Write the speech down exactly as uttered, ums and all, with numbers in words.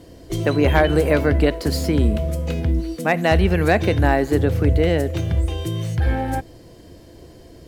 that we hardly ever get to see. Might not even recognize it if we did.